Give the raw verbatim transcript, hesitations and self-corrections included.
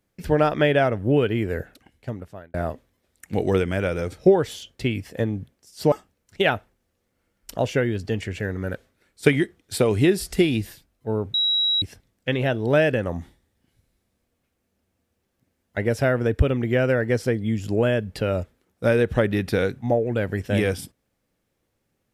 Teeth were not made out of wood either, come to find out. What were they made out of? Horse teeth and sl- yeah. I'll show you his dentures here in a minute. So you're so his teeth were teeth, and he had lead in them. I guess however they put them together, I guess they used lead to... Uh, they probably did to... mold everything. Yes.